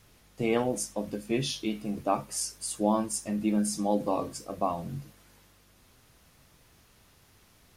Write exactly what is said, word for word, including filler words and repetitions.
Tales of the fish-eating ducks, swans and even small dogs abound.